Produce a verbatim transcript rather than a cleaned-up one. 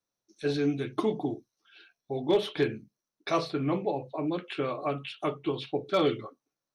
as in the Cuckoo, Rogozkin cast a number of amateur actors for Paragon.